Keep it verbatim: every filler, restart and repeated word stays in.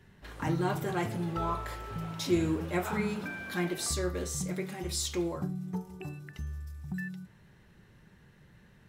I love that I can walk to every kind of service, every kind of store.